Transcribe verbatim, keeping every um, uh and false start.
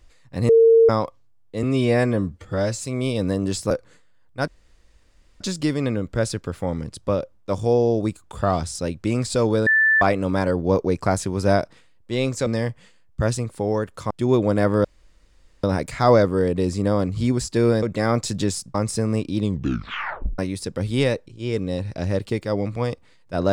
and him out in the end impressing me, and then just like not just giving an impressive performance, but the whole week across, like being so willing to fight no matter what weight class it was at, being so there, pressing forward, do it whenever, like however it is, you know. And he was still down to just constantly eating. I used to, but he had he had a head kick at one point that led